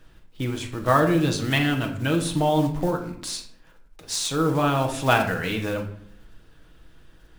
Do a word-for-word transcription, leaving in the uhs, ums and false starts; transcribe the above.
He was regarded as a man of no small importance. The servile flattery that